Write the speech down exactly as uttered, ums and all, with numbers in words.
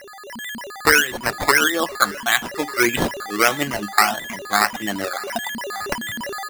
There is material from Classical Greece, the Roman Empire, and Latin America.